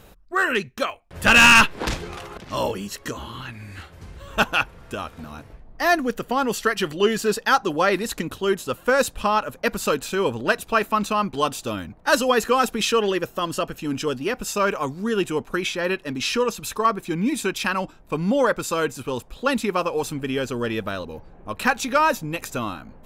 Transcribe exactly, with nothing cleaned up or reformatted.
Where did he go? Ta-da! Oh, he's gone. Haha, Dark Knight. And with the final stretch of losers out the way, this concludes the first part of episode two of Let's Play Funtime Bloodstone. As always guys, be sure to leave a thumbs up if you enjoyed the episode, I really do appreciate it, and be sure to subscribe if you're new to the channel for more episodes as well as plenty of other awesome videos already available. I'll catch you guys next time.